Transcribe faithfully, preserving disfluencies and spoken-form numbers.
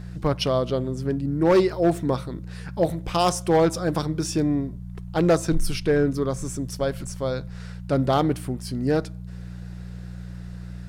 Superchargern, also wenn die neu aufmachen, auch ein paar Stalls einfach ein bisschen anders hinzustellen, sodass es im Zweifelsfall dann damit funktioniert.